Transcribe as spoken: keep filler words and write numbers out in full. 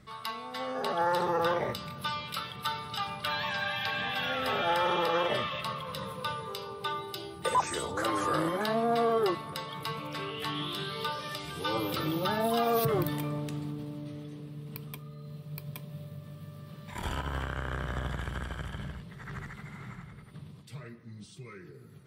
Kill confirmed. Titan Slayer.